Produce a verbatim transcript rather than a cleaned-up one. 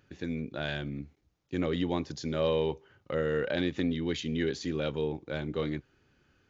anything um, you know, you wanted to know, or anything you wish you knew at sea level um, going in?